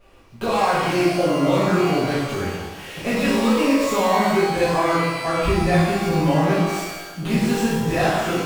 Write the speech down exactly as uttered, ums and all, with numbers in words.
God gave a wonderful victory. And just looking at songs that, that are, are connected to moments gives us a depth of